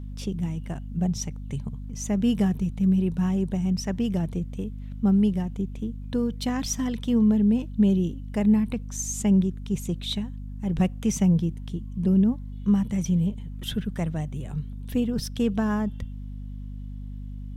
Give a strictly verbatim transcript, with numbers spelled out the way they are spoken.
अच्छी गायिका बन सकती हूँ। सभी गाते थे, मेरे भाई बहन सभी गाते थे, मम्मी गाती थी। तो चार साल की उम्र में मेरी कर्नाटक संगीत की शिक्षा और भक्ति संगीत की दोनों माताजी ने शुरू करवा दिया। फिर उसके बाद